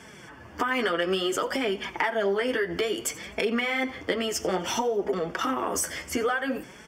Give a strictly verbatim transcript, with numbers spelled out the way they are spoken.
Final, that means, okay, at a later date. Amen. That means on hold, on pause. See, a lot of